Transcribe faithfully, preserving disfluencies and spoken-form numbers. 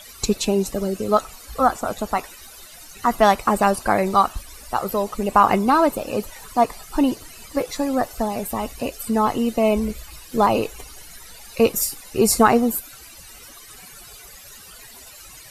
to change the way they look, all that sort of stuff. Like, I feel like as I was growing up, that was all coming about, and nowadays, like, honey, literally lip filler is like, it's not even like, it's it's not even